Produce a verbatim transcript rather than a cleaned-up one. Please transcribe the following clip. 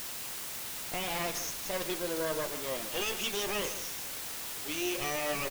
Hey Alex, tell the people in the world what we're doing. Hello people of Earth. We are